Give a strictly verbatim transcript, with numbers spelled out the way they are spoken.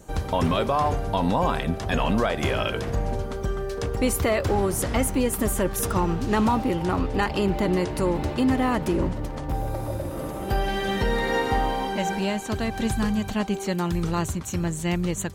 On mobile, online and on radio. Vi ste uz S B S na srpskom, na mobilnom, na internetu i na radiju. S B S odaje priznanje tradicionalnim vlasnicima zemlje sa